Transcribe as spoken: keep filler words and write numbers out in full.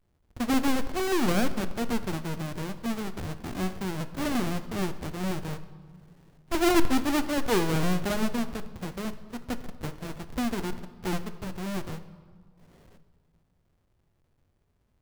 그것을 통일해 덧대고 그리는데 힘들더라도 인생을 끌어내는 수는 있다고 합니다. 하지만 고집을 살기 완전 선택하고 선택할 때까지 충돌이 닥쳐 있었다고 합니다.